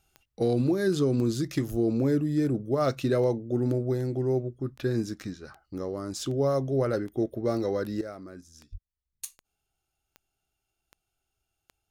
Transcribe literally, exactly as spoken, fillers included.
Omwezi omuzikivu omweruyeru gwakira waggulu mu bwengula obukutte enzikiza nga wansi waagwo walabika okuba nga waliyo amazzi.